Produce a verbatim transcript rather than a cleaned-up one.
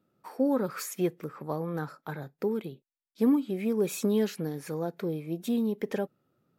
В хорах, в светлых волнах ораторий ему явилось нежное золотое видение Петропавловска,